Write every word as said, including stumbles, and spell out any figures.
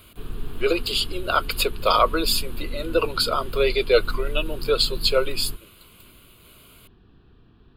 Wirklich inakzeptabel sind die Änderungsanträge der Grünen und der Sozialisten.